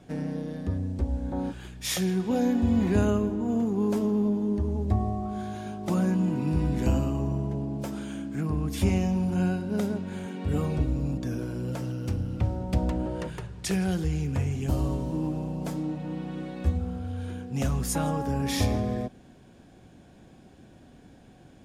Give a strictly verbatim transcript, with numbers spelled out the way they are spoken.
是温柔，温柔如天鹅绒的，这里没有鸟骚的事。